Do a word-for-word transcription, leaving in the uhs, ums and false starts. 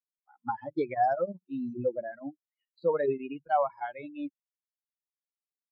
más allegados y lograron sobrevivir y trabajar en